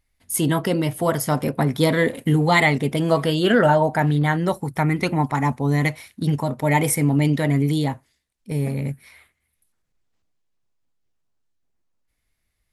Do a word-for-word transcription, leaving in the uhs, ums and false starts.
sino que me esfuerzo a que cualquier lugar al que tengo que ir lo hago caminando justamente como para poder incorporar ese momento en el día. Eh,